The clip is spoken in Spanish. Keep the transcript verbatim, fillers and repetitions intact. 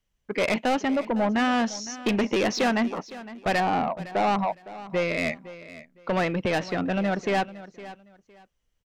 Porque he estado haciendo como unas investigaciones para un trabajo de, como de investigación de la universidad